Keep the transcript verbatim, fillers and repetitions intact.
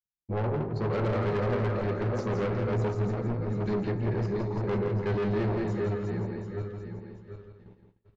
Morgen soll eine Ariane-Rakete zur Seite des Satelliten für den G P S-Link Galileo